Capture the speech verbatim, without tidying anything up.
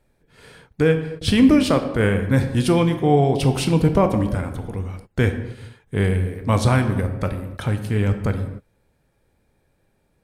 で、新聞社ってね、非常にこう職種のデパートみたいなところがあって、えーまあ、財務やったり会計やったり